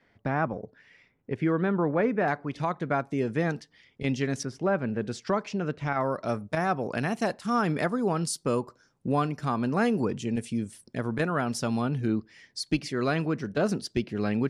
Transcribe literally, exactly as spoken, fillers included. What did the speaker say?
Babel. If you remember way back, we talked about the event in Genesis eleven, the destruction of the Tower of Babel. And at that time, everyone spoke one common language. And if you've ever been around someone who speaks your language or doesn't speak your language,